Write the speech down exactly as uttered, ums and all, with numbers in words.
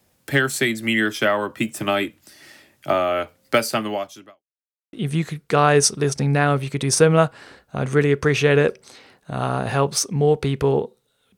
Perseids meteor shower peak tonight. Uh, best time to watch is about. If you could, guys listening now, if you could do similar, I'd really appreciate it. Uh, it helps more people